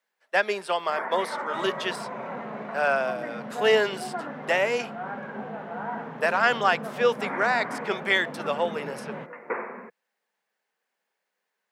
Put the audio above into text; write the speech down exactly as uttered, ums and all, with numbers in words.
That means on my most religious, uh, cleansed day, that I'm like filthy rags compared to the holiness of